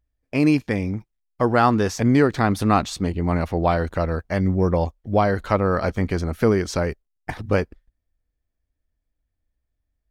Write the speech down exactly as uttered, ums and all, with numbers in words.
anything around this. And New York Times, they're not just making money off of Wirecutter and Wordle. Wirecutter, I think, is an affiliate site, but